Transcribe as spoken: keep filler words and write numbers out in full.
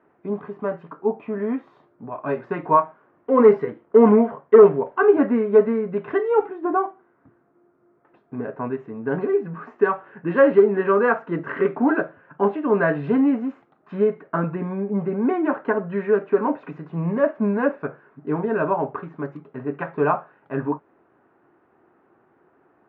Une prismatique Oculus. Bon, allez, vous savez quoi? On essaye, on ouvre et on voit. Ah, mais il y a, des, y a des, des crédits en plus dedans. Mais attendez, c'est une dinguerie ce booster. Déjà, j'ai une légendaire, ce qui est très cool. Ensuite, on a Genesis, qui est un des, une des meilleures cartes du jeu actuellement, puisque c'est une neuf neuf. Et on vient de l'avoir en prismatique. Et cette carte-là, elle vaut